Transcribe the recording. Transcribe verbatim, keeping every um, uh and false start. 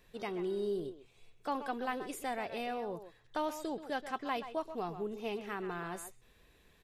ดังนี้กองกำลังอิสราเอลต่อสู้เพื่อขับไล่พวกหัวหุนแฮงฮามาส